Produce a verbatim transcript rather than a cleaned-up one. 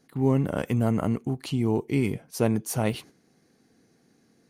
Figuren erinnern an Ukiyo-e, seine Zeichen.